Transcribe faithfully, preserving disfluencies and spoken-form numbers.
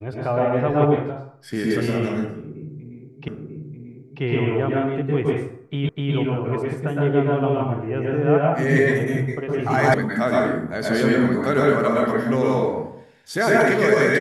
unas cabañas agüitas, Sí, exactamente. que, que obviamente pues, y, y lo peor es que están llegando a la mayoría de edad y no tienen Eh, ah, es precisamente. lamentable. A eso hay un comentario. Ahora, por ejemplo, sea de qué